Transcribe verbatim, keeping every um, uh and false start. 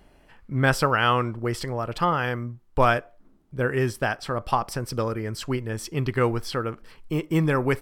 mess around, wasting a lot of time, but there is that sort of pop sensibility and sweetness. Indigo with sort of in, in there with